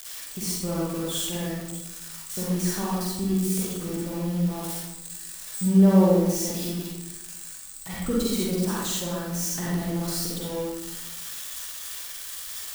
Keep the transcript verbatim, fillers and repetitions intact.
His brow was stern, though his heart beat thick with longing love. No, said he, I put it to the touch once, and I lost it all.